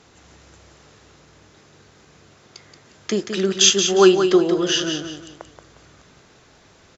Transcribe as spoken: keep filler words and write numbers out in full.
ты ключевой должен